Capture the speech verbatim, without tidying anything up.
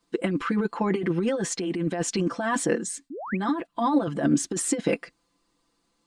and pre-recorded real estate investing classes, not all of them specific.